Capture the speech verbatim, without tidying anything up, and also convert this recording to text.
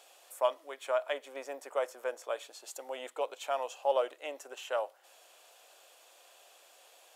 front, which are A G V's integrated ventilation system, where you've got the channels hollowed into the shell.